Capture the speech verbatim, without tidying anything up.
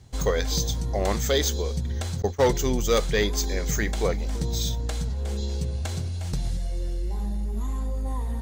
Quest on Facebook for Pro Tools updates and free plugins.